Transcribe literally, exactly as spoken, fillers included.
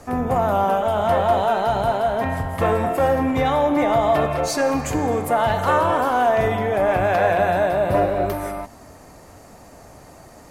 分分秒秒身处在爱